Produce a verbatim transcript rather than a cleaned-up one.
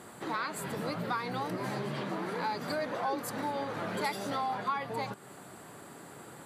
Past with vinyl, uh, good old school techno, hard techno.